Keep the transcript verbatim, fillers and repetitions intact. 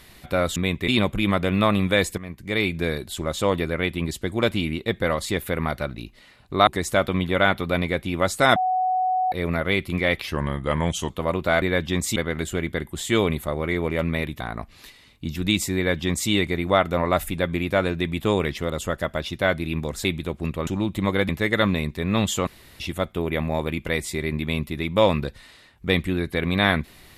prima del non investment grade sulla soglia dei rating speculativi e però si è fermata lì. L'outlook è stato migliorato da negativo a stabile e una rating action da non sottovalutare le agenzie per le sue ripercussioni favorevoli al meritano. I giudizi delle agenzie che riguardano l'affidabilità del debitore, cioè la sua capacità di rimborsare il debito puntuale sull'ultimo grado integralmente, non sono i fattori a muovere i prezzi e i rendimenti dei bond, ben più determinanti.